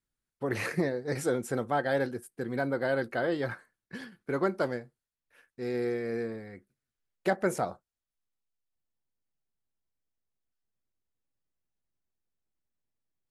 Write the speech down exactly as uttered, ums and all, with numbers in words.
porque eso se nos va a caer el, terminando de caer el cabello. Pero cuéntame, eh, ¿qué has pensado?